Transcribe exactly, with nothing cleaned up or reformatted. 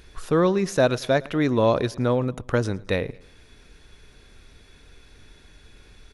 Thoroughly satisfactory law is known at the present day.